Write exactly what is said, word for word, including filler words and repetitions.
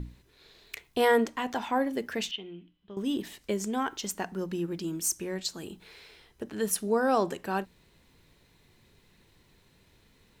And at the heart of the Christian belief is not just that we'll be redeemed spiritually, but that this world that God